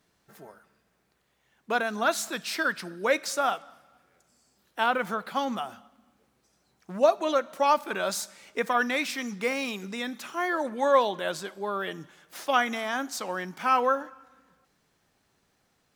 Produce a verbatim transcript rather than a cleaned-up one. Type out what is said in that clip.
for. But unless the church wakes up out of her coma, what will it profit us if our nation gained the entire world, as it were, in finance or in power,